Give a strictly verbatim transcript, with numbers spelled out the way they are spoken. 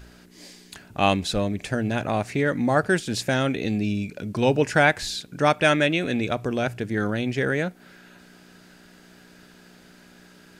Um, so let me turn that off here. Markers is found in the Global Tracks drop-down menu in the upper left of your arrange area.